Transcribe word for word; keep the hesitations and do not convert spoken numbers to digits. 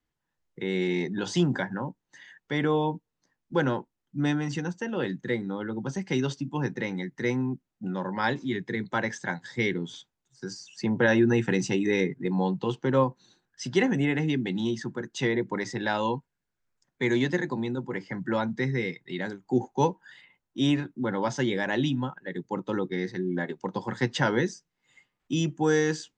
eh, los incas, ¿no? Pero, bueno, me mencionaste lo del tren, ¿no? Lo que pasa es que hay dos tipos de tren, el tren normal y el tren para extranjeros. Entonces, siempre hay una diferencia ahí de, de montos, pero si quieres venir, eres bienvenida y súper chévere por ese lado. Pero yo te recomiendo, por ejemplo, antes de, de ir al Cusco, ir, bueno, vas a llegar a Lima, al aeropuerto, lo que es el aeropuerto Jorge Chávez, y pues